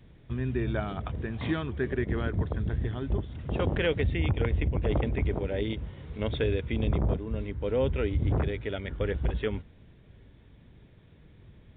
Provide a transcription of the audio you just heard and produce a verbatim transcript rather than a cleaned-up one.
de la abstención, ¿usted cree que va a haber porcentajes altos? Yo creo que sí, creo que sí, porque hay gente que por ahí no se define ni por uno ni por otro y, y cree que la mejor expresión